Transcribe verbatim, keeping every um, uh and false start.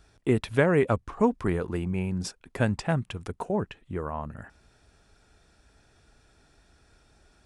It very appropriately means contempt of the court, Your Honor.